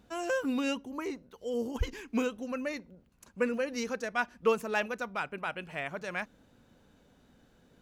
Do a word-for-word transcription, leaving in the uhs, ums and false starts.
มือกูไม่โอ้ยมือกูมันไม่มันไม่ดีเข้าใจปะโดนสไลม์ก็จะบาดเป็นบาดเป็นแผลเข้าใจไหม